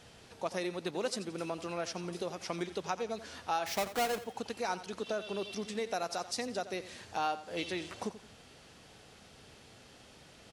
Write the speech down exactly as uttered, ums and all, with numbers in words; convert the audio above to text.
কথা এর মধ্যে বলেছেন বিভিন্ন মন্ত্রণালয় সম্মিলিত সম্মিলিতভাবে, এবং সরকারের পক্ষ থেকে আন্তরিকতার কোনো ত্রুটি নেই। তারা চাচ্ছেন যাতে এটা খুব